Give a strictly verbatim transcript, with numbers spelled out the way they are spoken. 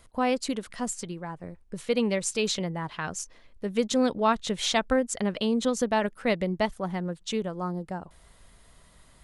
quietude of custody rather, befitting their station in that house, the vigilant watch of shepherds and of angels about a crib in Bethlehem of Judah long ago.